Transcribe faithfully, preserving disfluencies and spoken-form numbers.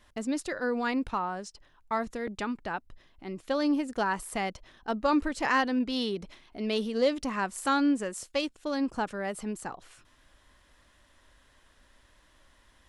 As Mister Irwine paused, Arthur jumped up and, filling his glass, said, "A bumper to Adam Bede, and may he live to have sons as faithful and clever as himself."